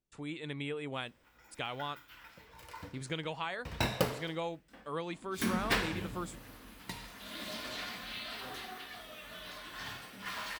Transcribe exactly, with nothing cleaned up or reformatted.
tweet and immediately went, this guy I want. He was going to go higher. He was going to go early first round, maybe the first.